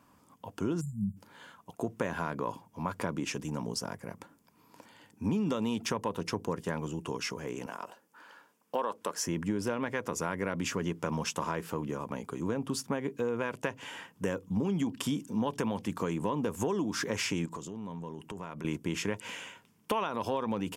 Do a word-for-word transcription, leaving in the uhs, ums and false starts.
a Plzen, a Koppenhága, a Maccabi és a Dinamo Zágráb. Mind a négy csapat a csoportján az utolsó helyén áll. Arattak szép győzelmeket, a Zágráb is, vagy éppen most a Haifa, ugye, amelyik a Juventust megverte, de mondjuk ki, matematikai van, de valós esélyük az onnan való tovább lépésre. Talán a harmadik